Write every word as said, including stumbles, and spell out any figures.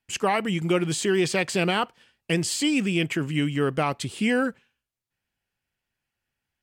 subscriber, you can go to the SiriusXM app and see the interview you're about to hear.